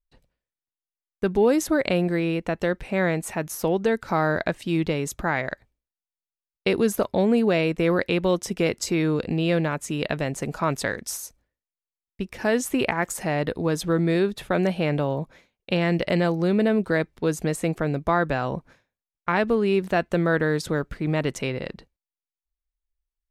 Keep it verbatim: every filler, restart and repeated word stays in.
The boys were angry that their parents had sold their car a few days prior. It was the only way they were able to get to neo-Nazi events and concerts. Because the axe head was removed from the handle and an aluminum grip was missing from the barbell, I believe that the murders were premeditated.